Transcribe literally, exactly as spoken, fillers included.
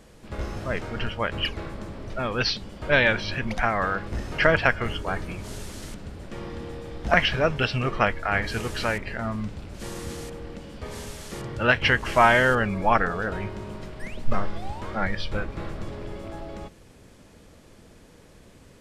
Wait, which is which? Oh, this. Oh yeah, this is hidden power. Try attack looks wacky. Actually, that doesn't look like ice. It looks like um, electric, fire, and water. Really, not ice, but